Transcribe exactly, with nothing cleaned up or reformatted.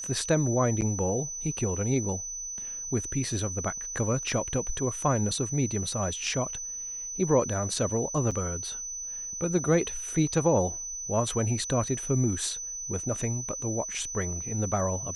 the stem winding ball, he killed an eagle. With pieces of the back cover chopped up to a fineness of medium-sized shot, he brought down several other birds. But the great feat of all was when he started for moose, with nothing but the watch spring in the barrel of